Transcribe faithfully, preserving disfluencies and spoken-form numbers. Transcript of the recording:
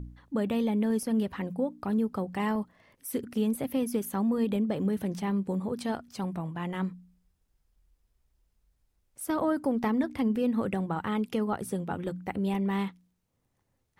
Bởi đây là nơi doanh nghiệp Hàn Quốc có nhu cầu cao, dự kiến sẽ phê duyệt sáu mươi đến bảy mươi phần trăm vốn hỗ trợ trong vòng ba năm. Seoul cùng tám nước thành viên Hội đồng Bảo an kêu gọi dừng bạo lực tại Myanmar.